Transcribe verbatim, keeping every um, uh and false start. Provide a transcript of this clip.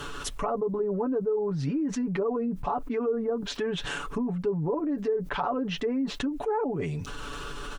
It's probably one of those easygoing, popular youngsters who've devoted their college days to growing.